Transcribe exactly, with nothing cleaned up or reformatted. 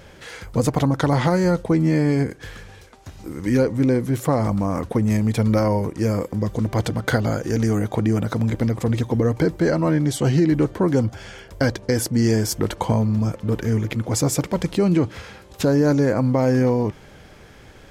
Wazapata makala haya kwenye ya vile vifaa ama kwenye mitandao ya ambako unapata makala yaliyorekodiwa, na kama ungependa kutuandikia kwa barua pepe, anwani ni swahili dot program at s b s dot com dot a u. Lakini kwa sasa tupate kionjo cha yale ambayo